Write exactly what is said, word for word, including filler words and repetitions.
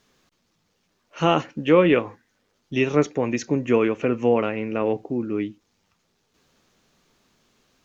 Ha, ĝojo! li respondis kun ĝojo fervora en la okuloj.